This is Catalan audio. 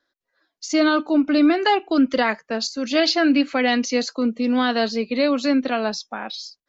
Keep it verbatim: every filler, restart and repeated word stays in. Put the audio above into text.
Si en el compliment del contracte sorgeixen diferències continuades i greus entre les parts.